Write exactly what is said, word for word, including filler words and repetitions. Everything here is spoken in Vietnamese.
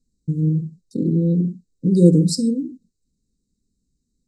Ừ, chị vừa đủ sống.